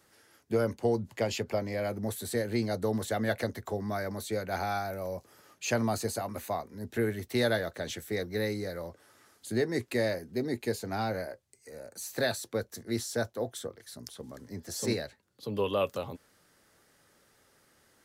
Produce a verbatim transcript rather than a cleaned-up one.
Du har en podd kanske planerad, du måste se, ringa dem och säga men jag kan inte komma, jag måste göra det här. Och känner man sig så här, men fan, nu prioriterar jag kanske fel grejer. Och, så det är mycket, det är mycket sån här eh, stress på ett visst sätt också liksom, som man inte som, ser. Som då lär ta hand.